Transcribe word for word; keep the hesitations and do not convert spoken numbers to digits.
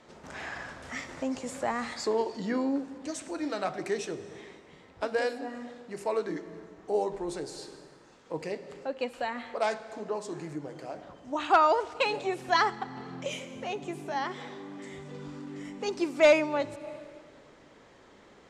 Thank you, sir. So you just put in an application, and okay, then sir. you follow the whole process. Okay? Okay, sir. But I could also give you my card. Wow, thank you, sir. Thank you, sir. Thank you very much.